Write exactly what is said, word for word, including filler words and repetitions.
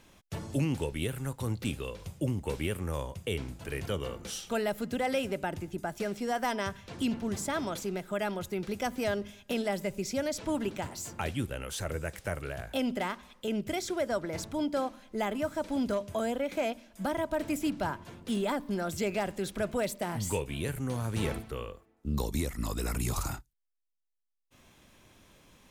Un gobierno contigo, un gobierno entre todos. Con la futura Ley de Participación Ciudadana, impulsamos y mejoramos tu implicación en las decisiones públicas. Ayúdanos a redactarla. Entra en doble u doble u doble u punto la rioja punto org barra participa y haznos llegar tus propuestas. Gobierno abierto. Gobierno de La Rioja.